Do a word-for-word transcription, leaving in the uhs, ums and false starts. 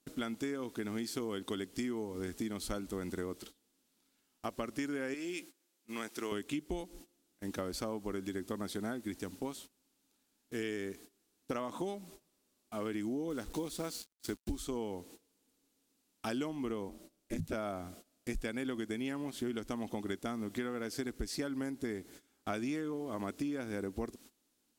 planteos que nos hizo el colectivo Destino Salto, entre otros. A partir de ahí, nuestro equipo, encabezado por el director nacional, Cristian Poz, eh, trabajó, averiguó las cosas, se puso al hombro esta, este anhelo que teníamos y hoy lo estamos concretando. Quiero agradecer especialmente a Diego, a Matías de Aeropuerto